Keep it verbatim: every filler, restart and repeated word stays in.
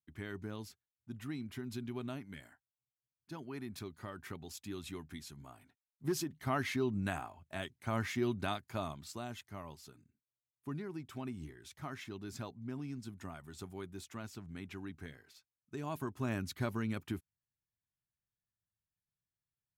Repair bills, the dream turns into a nightmare. Don't wait until car trouble steals your peace of mind. Visit CarShield now at carshield.com slash Carlson. For nearly twenty years, CarShield has helped millions of drivers avoid the stress of major repairs. They offer plans covering up to